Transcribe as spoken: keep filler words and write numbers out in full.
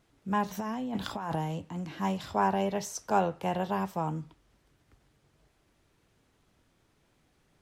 Mae'r ddau yn chwarae yng nghae chwarae'r ysgol ger yr afon.